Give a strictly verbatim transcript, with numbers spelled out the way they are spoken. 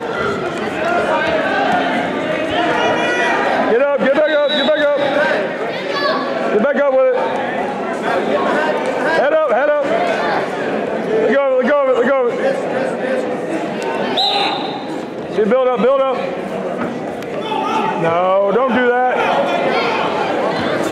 Get up, get back up, get back up. Get back up with it. Head up, head up. Let go of it, let go of it, let go of it. See, build up, build up. No, don't do that.